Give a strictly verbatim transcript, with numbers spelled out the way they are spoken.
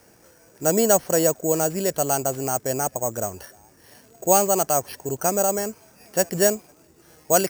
Na mimi nafurahia kuona zile talanta zinapena hapa kwa ground. Kwanza nataka kushukuru cameraman, TechGen, wale